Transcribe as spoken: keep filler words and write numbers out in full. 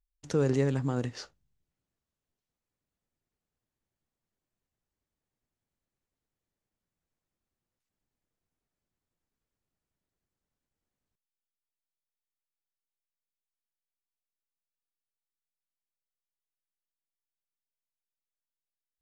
Esto del Día de las Madres.